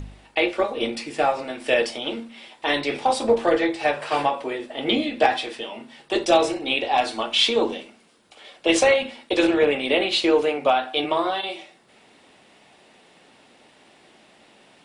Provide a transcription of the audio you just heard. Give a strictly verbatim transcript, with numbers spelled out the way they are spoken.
April in two thousand thirteen, and Impossible Project have come up with a new batch of film that doesn't need as much shielding. They say it doesn't really need any shielding, but in my